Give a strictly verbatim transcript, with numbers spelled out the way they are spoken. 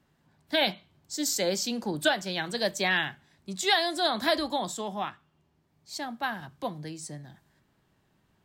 嘿，是谁辛苦赚钱养这个家啊？你居然用这种态度跟我说话！象爸蹦的一声啊，